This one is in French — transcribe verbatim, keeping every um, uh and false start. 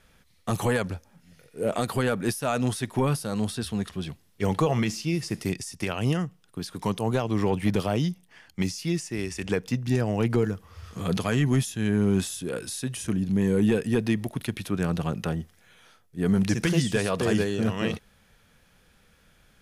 incroyable. Euh, incroyable. Et ça a annoncé quoi? Ça a annoncé son explosion. Et encore, Messier, c'était, c'était rien. Parce que quand on regarde aujourd'hui Drahi, Messier, c'est, c'est de la petite bière, on rigole. Euh, Drahi, oui, c'est, c'est, c'est du solide. Mais il euh, y a, y a des, beaucoup de capitaux derrière Drahi. Il y a même des c'est pays derrière Drahi. Oui.